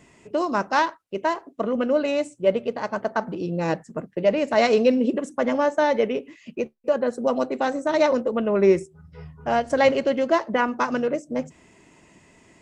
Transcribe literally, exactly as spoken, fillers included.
itu maka kita perlu menulis, jadi kita akan tetap diingat seperti itu. Jadi saya ingin hidup sepanjang masa, jadi itu adalah sebuah motivasi saya untuk menulis. Selain itu juga dampak menulis